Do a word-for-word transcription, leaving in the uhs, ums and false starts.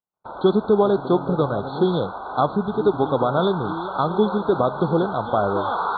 চতুর্থ বলে চোখ ধাঁধানো এক সুইংয়ে আফ্রিদিকে তো বোকা বানালেনই, আঙ্গুল তুলতে বাধ্য হলেন আম্পায়ারও।